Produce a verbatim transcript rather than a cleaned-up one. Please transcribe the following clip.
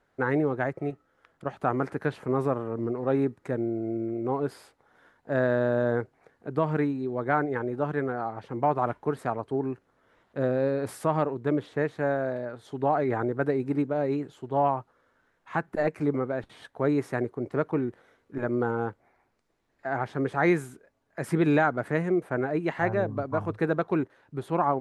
انا عيني وجعتني، رحت عملت كشف نظر من قريب كان ناقص. آه ظهري وجعني، يعني ظهري انا عشان بقعد على الكرسي على طول. آه السهر قدام الشاشة، صداع يعني بدأ يجي لي بقى ايه صداع. حتى اكلي ما بقاش كويس، يعني كنت باكل لما عشان مش عايز اسيب اللعبة، فاهم؟ فانا اي حاجة ايوه ب- باخد فاهم. كده باكل بسرعة